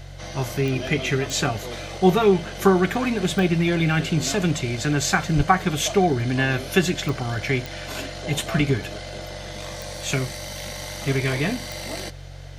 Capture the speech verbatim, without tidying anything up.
of the picture itself. Although, for a recording that was made in the early nineteen seventies and has sat in the back of a storeroom in a physics laboratory, it's pretty good. So, here we go again.